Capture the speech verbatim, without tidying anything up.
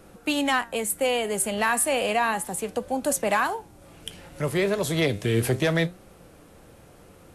Pina, ¿este desenlace era hasta cierto punto esperado? Bueno, fíjense lo siguiente, efectivamente